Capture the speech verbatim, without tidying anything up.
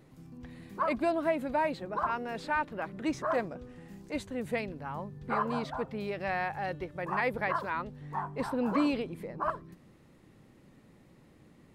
Ik wil nog even wijzen, we gaan uh, zaterdag drie september, is er in Veenendaal, Pionierskwartier, uh, uh, dicht bij de Nijverheidslaan, is er een dieren-event.